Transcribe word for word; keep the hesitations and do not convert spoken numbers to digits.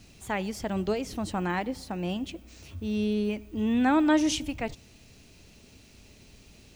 saiu, serão dois funcionários somente, e não na justificativa